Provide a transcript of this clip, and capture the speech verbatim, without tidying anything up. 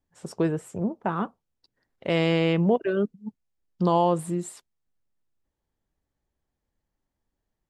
essas coisas assim, tá? É, morango, nozes.